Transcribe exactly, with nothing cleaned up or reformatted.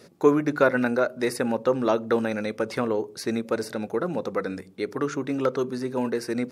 Covid కారణంగా దేశం మొత్తం లాక్డౌన్ అయిన నేపథ్యంలో సినీ పరిశ్రమ కూడా మూతపడింది. ఎప్పుడూ షూటింగ్లతో బిజీగా ఉండే సినీ